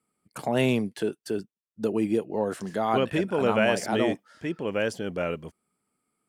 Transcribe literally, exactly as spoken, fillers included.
claim to, to that we get word from God. Well, people and, and have I'm asked like, me. People have asked me about it before.